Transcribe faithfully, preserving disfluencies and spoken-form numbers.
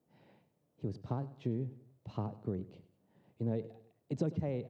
He was part Jew, part Greek. You know, it's okay